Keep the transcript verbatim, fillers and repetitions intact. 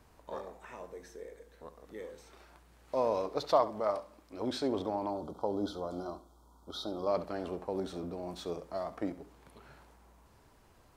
on how they said it. Yes. Uh, let's talk about, you know, we see what's going on with the police right now. We've seen a lot of things what police are doing to our people.